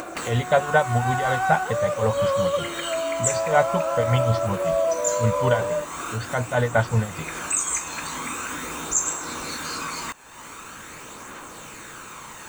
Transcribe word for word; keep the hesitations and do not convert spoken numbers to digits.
elikadura burujabetza eta ekologismotik. Beste batzuk feminismotik, kulturatik, euskaltzaletasunetik.